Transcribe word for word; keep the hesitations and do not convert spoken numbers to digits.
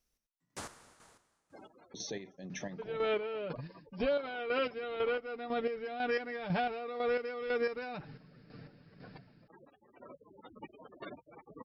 safe and tranquil.